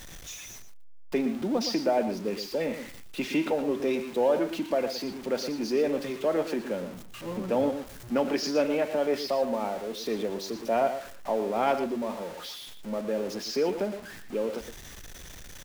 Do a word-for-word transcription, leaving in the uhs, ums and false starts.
Tem duas cidades da Espanha que ficam no território que, por assim, por assim dizer, é no território africano. Então, não precisa nem atravessar o mar, ou seja, você está ao lado do Marrocos. Uma delas é Ceuta e a outra